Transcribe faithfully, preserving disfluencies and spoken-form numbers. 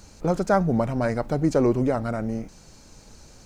แล้วจะจ้างผมมาทำไมครับถ้าพี่จะรู้ทุกอย่างขนาดนี้